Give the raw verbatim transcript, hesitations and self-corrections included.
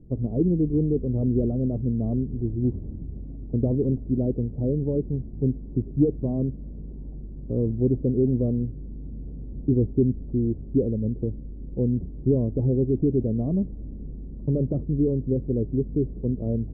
fast eine eigene gegründet und haben sehr lange nach einem Namen gesucht. Und da wir uns die Leitung teilen wollten und zu viert waren, äh, wurde es dann irgendwann überstimmt zu vier Elemente. Und ja, daher resultierte der Name. Und dann dachten wir uns, wäre es vielleicht lustig und ein